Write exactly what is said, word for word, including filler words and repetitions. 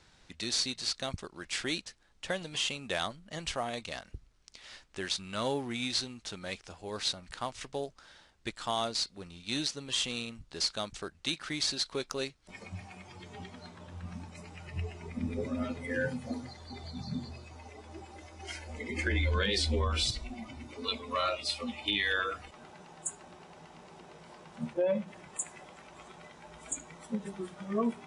You do see discomfort, retreat, turn the machine down, and try again. There's no reason to make the horse uncomfortable, because when you use the machine, discomfort decreases quickly. Going on here. If you're treating a racehorse, the limb runs from here. Okay.